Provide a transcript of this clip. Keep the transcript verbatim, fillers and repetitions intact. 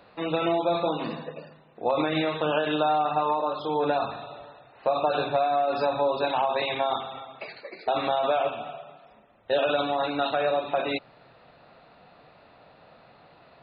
ذنوبكم ومن يطع الله ورسوله فقد فاز فوزا عظيما. أما بعد، اعلموا أن خير الحديث